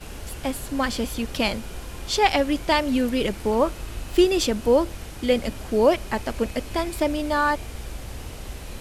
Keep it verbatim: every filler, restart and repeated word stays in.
as much as you can. Share every time you read a book, finish a book, learn a quote ataupun attend seminar.